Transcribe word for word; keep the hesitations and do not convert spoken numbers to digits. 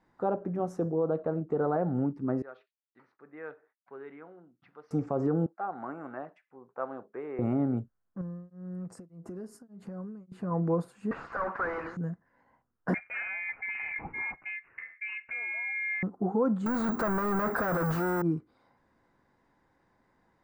O cara pedir uma cebola daquela inteira lá é muito, mas eu acho que eles podia, poderiam, tipo assim, fazer um tamanho, né? Tipo, tamanho P M. Hum, seria interessante, realmente. É uma boa sugestão pra eles, né? O rodízio também, né, cara, de